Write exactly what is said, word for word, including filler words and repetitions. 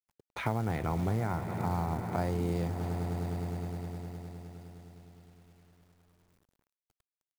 ถ้าวันไหนเราไม่อยากอ่าไป